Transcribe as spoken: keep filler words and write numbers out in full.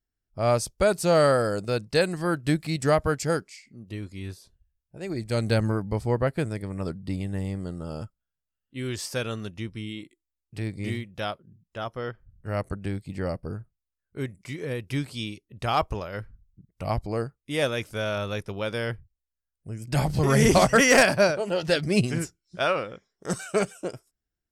Uh, Spencer, the Denver Dookie Dropper Church. Dookies. I think we've done Denver before, but I couldn't think of another D name. And uh, you said on the Doopy Dookie do, dop, Dopper Dropper Dookie Dropper. Uh, do, uh, Dookie Doppler. Doppler. Yeah, like the like the weather. Like the Doppler radar. Yeah. I don't know what that means. I don't know.